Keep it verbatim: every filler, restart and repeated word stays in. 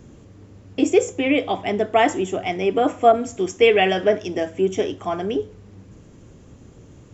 is this spirit of enterprise which will enable firms to stay relevant in the future economy